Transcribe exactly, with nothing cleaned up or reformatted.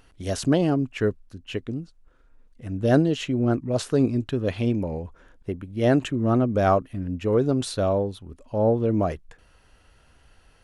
"Yes, ma'am," chirped the chickens. And then as she went rustling into the haymow, they began to run about and enjoy themselves with all their might.